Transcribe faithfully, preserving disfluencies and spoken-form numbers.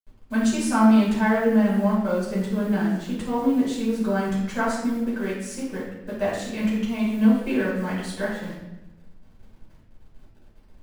When she saw me entirely metamorphosed into a nun, she told me that she was going to trust me with the great secret, but that she entertained no fear of my discretion.